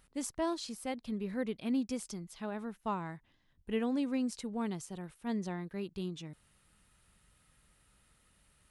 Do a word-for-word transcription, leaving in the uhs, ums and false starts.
This bell, she said, can be heard at any distance, however far, but it only rings to warn us that our friends are in great danger.